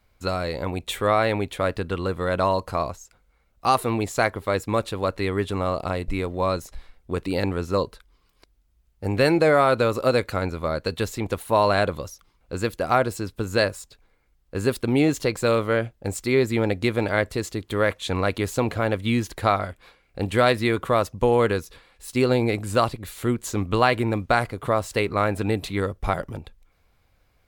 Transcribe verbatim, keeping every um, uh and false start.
eye, and we try and we try to deliver at all costs. Often we sacrifice much of what the original idea was with the end result. And then there are those other kinds of art that just seem to fall out of us, as if the artist is possessed, as if the muse takes over and steers you in a given artistic direction like you're some kind of used car, and drives you across borders, stealing exotic fruits and blagging them back across state lines and into your apartment.